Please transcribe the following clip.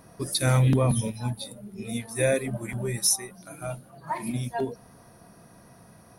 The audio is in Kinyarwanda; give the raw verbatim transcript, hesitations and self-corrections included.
cyangwa mu mugi, ntibyari buri wese aha niho